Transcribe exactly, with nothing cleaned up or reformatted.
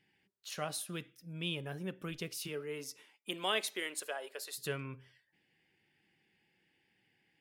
trust with me, and I think the pretext here is, in my experience of our ecosystem,